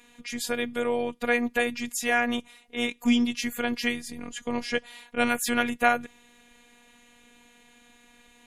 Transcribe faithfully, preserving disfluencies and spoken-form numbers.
ci sarebbero trenta egiziani e quindici francesi, non si conosce la nazionalità